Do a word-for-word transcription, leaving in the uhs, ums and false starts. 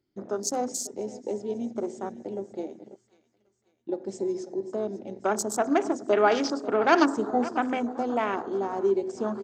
Entonces, es, es bien interesante lo que, lo que se discute en, en todas esas mesas, pero hay esos programas y justamente la, la dirección